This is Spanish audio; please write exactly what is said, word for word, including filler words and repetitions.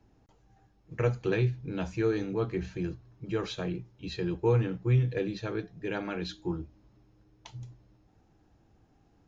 Radcliffe nació en Wakefield, Yorkshire, y se educó en el Queen Elizabeth Grammar School.